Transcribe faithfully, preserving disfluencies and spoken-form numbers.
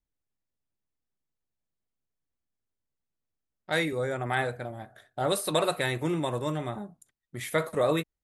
ايوه ايوه، انا معاك انا معاك. انا بس برضك يعني يكون مارادونا ما مش فاكره قوي.